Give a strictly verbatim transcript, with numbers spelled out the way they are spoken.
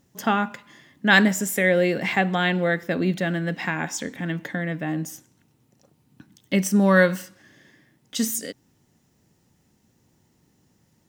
talk, not necessarily headline work that we've done in the past or kind of current events. It's more of just